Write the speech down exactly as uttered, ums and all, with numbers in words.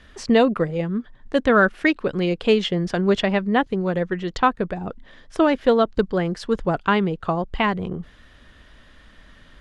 Just know, Graham, that there are frequently occasions on which I have nothing whatever to talk about, so I fill up the blanks with what I may call padding.